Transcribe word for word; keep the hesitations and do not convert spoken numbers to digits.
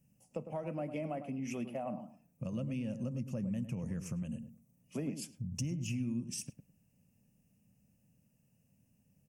the part of my game I can usually count on. Well, let me uh, let me play mentor here for a minute. Please. Did you